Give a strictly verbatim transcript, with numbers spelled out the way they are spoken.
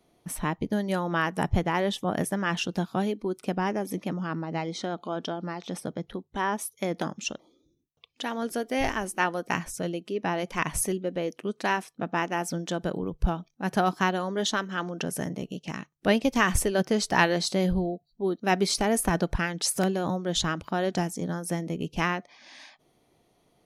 مذهبی دنیا اومد و پدرش واعظ مشروطه خواهی بود که بعد از اینکه محمد علی شاه قاجار مجلس رو به توپ بست اعدام شد. جمالزاده از دوازده سالگی برای تحصیل به بیروت رفت و بعد از اونجا به اروپا و تا آخر عمرش هم همونجا زندگی کرد. با اینکه تحصیلاتش در رشته حقوق بود و بیشتر صد و پنج سال عمرش هم خارج از ایران زندگی کرد،